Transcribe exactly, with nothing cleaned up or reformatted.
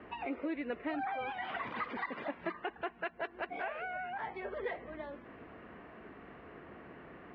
including the pencil.